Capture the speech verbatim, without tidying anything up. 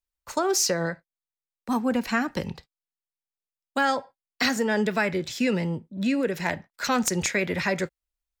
closer, what would have happened? Well, as an undivided human, you would have had concentrated hydro